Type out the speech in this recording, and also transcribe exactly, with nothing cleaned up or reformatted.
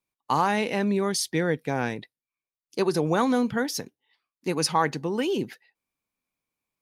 I am your spirit guide. It was a well-known person. It was hard to believe.